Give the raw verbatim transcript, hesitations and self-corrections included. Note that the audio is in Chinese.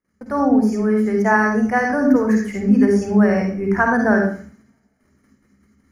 动物行为学家应该更重视群体的行为与它们的